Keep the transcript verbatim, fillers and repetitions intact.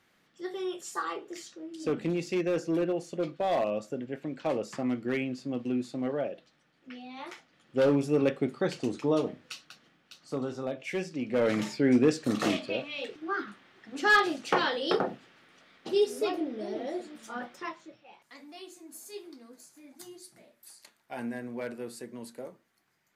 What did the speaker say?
Looking inside the screen. So can you see those little sort of bars that are different colours? Some are green, some are blue, some are red. Yeah. Those are the liquid crystals glowing. So there's electricity going through this computer. Hey, hey, hey. Wow. Charlie, Charlie, these signals are attached to here. And they send signals to these bits. And then where do those signals go?